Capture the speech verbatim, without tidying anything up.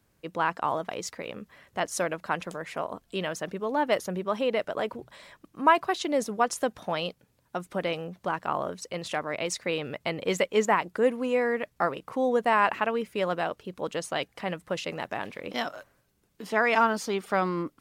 black olive ice cream. That's sort of controversial. You know, some people love it, some people hate it. But like, my question is, what's the point of putting black olives in strawberry ice cream? And is that, is that good, weird? Are we cool with that? How do we feel about people just like kind of pushing that boundary? Yeah, very honestly, from